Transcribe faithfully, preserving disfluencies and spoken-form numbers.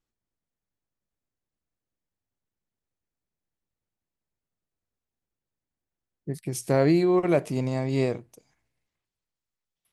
El que está vivo la tiene abierta.